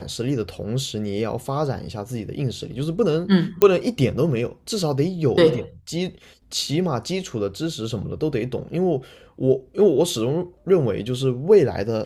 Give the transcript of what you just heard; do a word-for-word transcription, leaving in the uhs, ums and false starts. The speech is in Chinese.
实力的同时，你也要发展一下自己的硬实力，就是不能嗯，不能一点都没有，至少得有一点对，基，起码基础的知识什么的都得懂。因为我我因为我始终认为，就是未来的